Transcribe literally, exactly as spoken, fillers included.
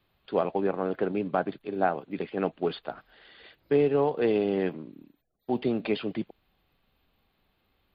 actual gobierno del Kremlin va en la dirección opuesta. Pero eh, Putin, que es un tipo